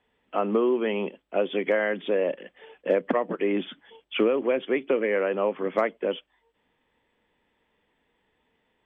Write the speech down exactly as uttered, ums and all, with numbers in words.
on moving as regards uh, uh, properties throughout West Wicklow here. I know for a fact that